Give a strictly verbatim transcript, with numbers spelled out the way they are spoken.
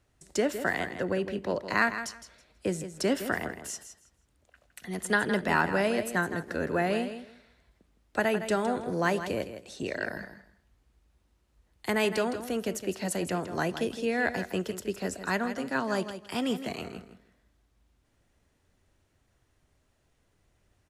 different. The way people act is different. And it's not in a bad way. It's not in a good way. But I don't like it here. And I don't think it's because I don't like it here. I think it's because I don't think I'll like anything